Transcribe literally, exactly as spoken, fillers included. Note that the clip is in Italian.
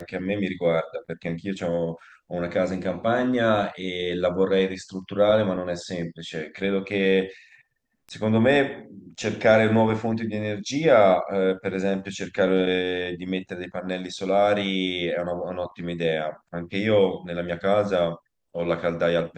che a me mi riguarda, perché anch'io c'ho- ho una casa in campagna e la vorrei ristrutturare, ma non è semplice. Credo che, secondo me, cercare nuove fonti di energia, eh, per esempio cercare di mettere dei pannelli solari è una- un'ottima idea. Anche io nella mia casa ho la caldaia al